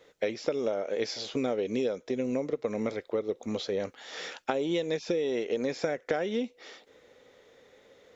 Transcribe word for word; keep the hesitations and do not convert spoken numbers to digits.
Ahí está la, esa es una avenida, tiene un nombre, pero no me recuerdo cómo se llama. Ahí en ese, en esa calle